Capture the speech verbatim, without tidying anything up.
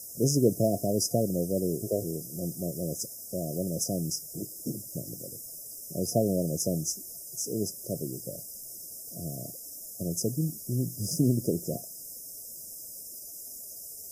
This is a good path. I was talking to my brother, okay. my, my, my, uh, one of my sons. Not my brother. I was talking to one of my sons. It was a couple years back. Uh, and I said, you, you, you need to take that.